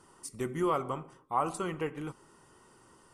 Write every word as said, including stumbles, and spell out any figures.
debut album, also entitled